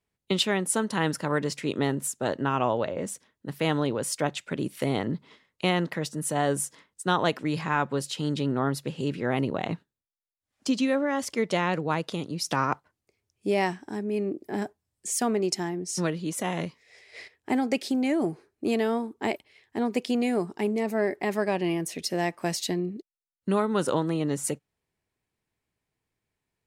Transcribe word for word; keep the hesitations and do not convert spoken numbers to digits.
Insurance sometimes covered his treatments, but not always. The family was stretched pretty thin. And Kirsten says it's not like rehab was changing Norm's behavior anyway. Did you ever ask your dad, why can't you stop? Yeah, I mean, uh, so many times. What did he say? I don't think he knew, you know? I, I don't think he knew. I never, ever got an answer to that question. Norm was only in his sixties.